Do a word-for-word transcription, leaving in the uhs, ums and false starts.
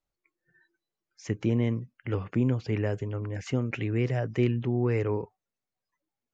Se tienen los vinos de la denominación Ribera del Duero.